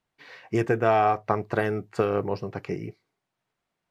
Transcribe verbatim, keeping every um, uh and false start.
Je teda tam trend možno takej